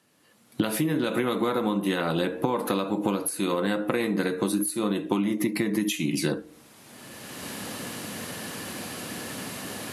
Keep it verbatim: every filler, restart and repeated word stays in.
La fine della prima guerra mondiale porta la popolazione a prendere posizioni politiche decise.